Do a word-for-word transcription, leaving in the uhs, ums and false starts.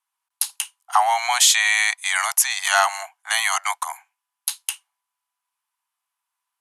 Àwọn ọmọ ṣe ìrántí ìyá wọn lẹ́yìn ọdún kan.